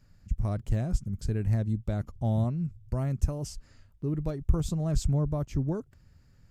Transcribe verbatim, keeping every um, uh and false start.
podcast. I'm excited to have you back on. Brian, tell us a little bit about your personal life, some more about your work.